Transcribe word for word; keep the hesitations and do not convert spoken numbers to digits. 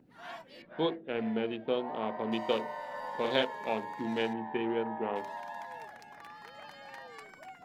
Food and medicine are permitted, perhaps on humanitarian grounds.